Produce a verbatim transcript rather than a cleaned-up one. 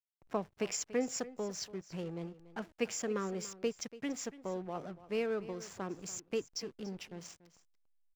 For fixed principal's repayment, a fixed amount is paid to principal while a variable sum is paid to interest.